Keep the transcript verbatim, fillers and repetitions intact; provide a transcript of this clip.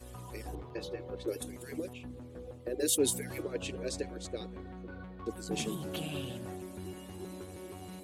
Best Networks. No, thank you very much. And this was very much, you know, S Networks got the position.